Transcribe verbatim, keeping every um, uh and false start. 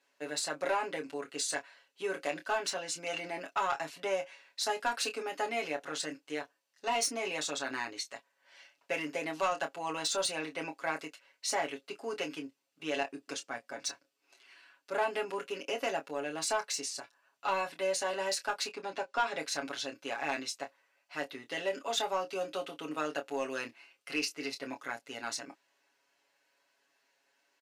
Brandenburgissa jyrkän kansallismielinen A F D sai kaksikymmentäneljä prosenttia, lähes neljäsosan äänistä. Perinteinen valtapuolue sosiaalidemokraatit säilytti kuitenkin vielä ykköspaikkansa. Brandenburgin eteläpuolella Saksissa A F D sai lähes kaksikymmentäkahdeksan prosenttia äänistä, hätyytellen osavaltion totutun valtapuolueen kristillisdemokraattien asema.